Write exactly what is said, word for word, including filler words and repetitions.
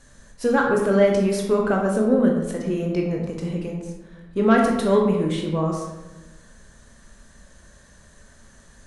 "So that was the lady you spoke of as a woman," said he indignantly to Higgins. "You might have told me who she was."